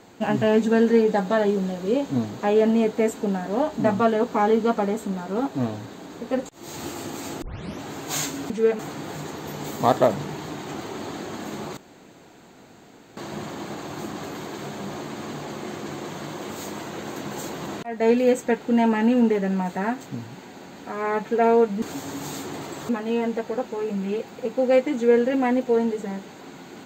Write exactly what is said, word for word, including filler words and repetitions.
అంటే జ్యువెలరీ డబ్బాలు అవి ఉన్నవి అవన్నీ ఎత్తేసుకున్నారు. డబ్బాలు ఖాళీగా పడేస్తున్నారు. ఇక్కడ మాట్లాడు డైలీ వేసి పెట్టుకునే మనీ ఉండేదన్నమాట. అట్లా మనీ అంతా కూడా పోయింది. ఎక్కువగా అయితే జ్యువెలరీ మనీ పోయింది సార్.